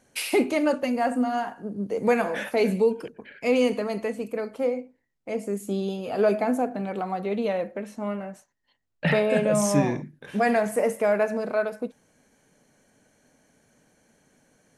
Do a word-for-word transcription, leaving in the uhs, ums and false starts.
que no tengas nada, de- bueno, Facebook, evidentemente sí creo que ese sí lo alcanza a tener la mayoría de personas, pero Sí. bueno, es, es que ahora es muy raro escuchar